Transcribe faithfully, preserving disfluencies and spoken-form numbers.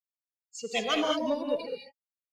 C'est un amendement de